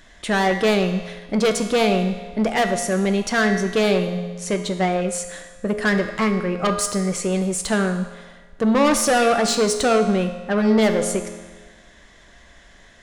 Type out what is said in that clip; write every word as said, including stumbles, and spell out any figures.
"Try again, and yet again, and ever so many times again," said Gervase, with a kind of angry obstinacy in his tone. "The more so as she has told me I will never succeed."